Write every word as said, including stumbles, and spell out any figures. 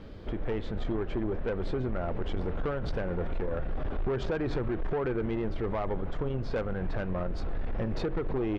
to patients who were treated with bevacizumab, which is the current standard of care, where studies have reported a median survival between seven and ten months, and typically